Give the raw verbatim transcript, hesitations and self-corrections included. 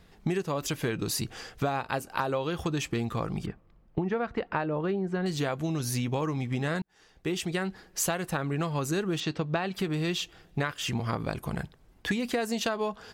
میره تئاتر فردوسی و از علاقه خودش به این کار میگه. اونجا وقتی علاقه این زن جوون و زیبا رو میبینن بهش میگن سر تمرینا حاضر بشه تا بلکه بهش نقشی محول کنن. تو یکی از این شبا